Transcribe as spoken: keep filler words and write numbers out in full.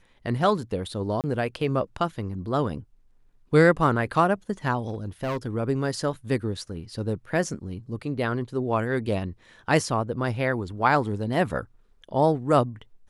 and held it there so long that I came up puffing and blowing. Whereupon I caught up the towel and fell to rubbing myself vigorously, so that presently, looking down into the water again, I saw that my hair was wilder than ever, all rubbed